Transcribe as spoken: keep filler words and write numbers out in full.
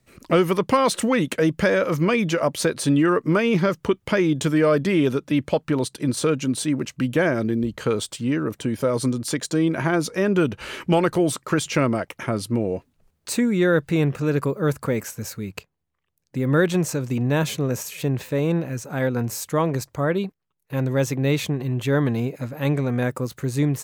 Over the past week, a pair of major upsets in Europe may have put paid to the idea that the populist insurgency which began in the cursed year of two thousand sixteen has ended. Monocle's Chris Chermak has more. Two European political earthquakes this week. The emergence of the nationalist Sinn Féin as Ireland's strongest party, and the resignation in Germany of Angela Merkel's presumed